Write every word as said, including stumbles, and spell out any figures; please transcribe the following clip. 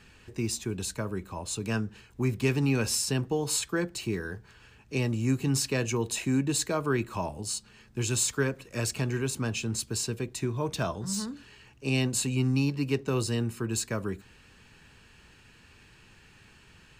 these to a discovery call. So again, we've given you a simple script here, and you can schedule two discovery calls. There's a script, as Kendra just mentioned, specific to hotels. Mm-hmm. And so you need to get those in for discovery.